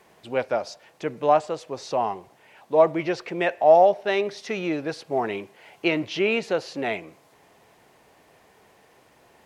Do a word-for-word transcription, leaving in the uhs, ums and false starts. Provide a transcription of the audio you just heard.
with us, to bless us with song. Lord, we just commit all things to you this morning. In Jesus' name.